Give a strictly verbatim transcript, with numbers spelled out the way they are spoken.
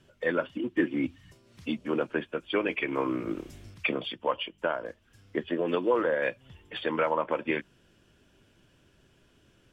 è la sintesi di, di una prestazione che non, che non si può accettare. Il secondo gol è, sembrava una partita